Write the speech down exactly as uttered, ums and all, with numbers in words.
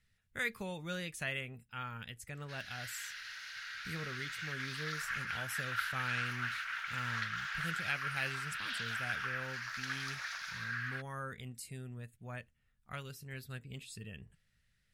very cool, really exciting. Uh, it's going to let us be able to reach more users and also find um, potential advertisers and sponsors that will be um, more in tune with what our listeners might be interested in.